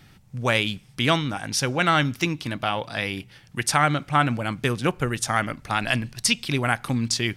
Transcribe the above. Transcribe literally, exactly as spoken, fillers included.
way beyond that. And so when I'm thinking about a retirement plan and when I'm building up a retirement plan, and particularly when I come to